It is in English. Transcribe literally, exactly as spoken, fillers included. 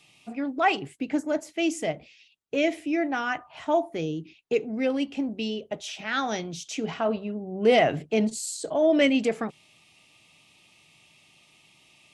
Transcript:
of your life. Because let's face it, if you're not healthy, it really can be a challenge to how you live in so many different ways.